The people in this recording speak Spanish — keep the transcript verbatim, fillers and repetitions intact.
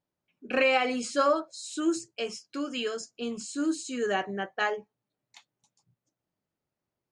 Realizó sus estudios en su ciudad natal.